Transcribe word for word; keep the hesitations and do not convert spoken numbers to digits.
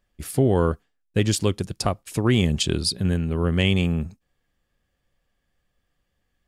Before, they just looked at the top three inches and then the remaining